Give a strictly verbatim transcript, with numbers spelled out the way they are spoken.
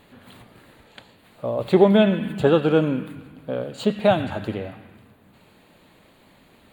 어, 어떻게 보면 제자들은 실패한 자들이에요.